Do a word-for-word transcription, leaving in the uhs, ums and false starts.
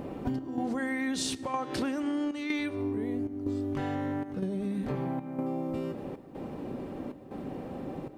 The way sparkling earrings play.